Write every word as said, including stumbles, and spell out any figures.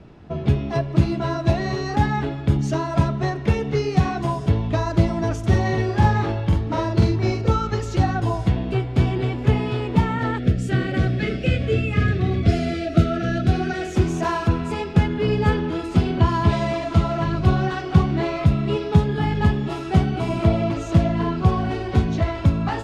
È primavera, sarà perché ti amo, cade una stella, ma dimmi dove siamo. Che te ne frega, sarà perché ti amo. E vola, vola, si sa, sempre più in alto si va. E vola, vola con me, il mondo è matto per te. Se l'amore non c'è,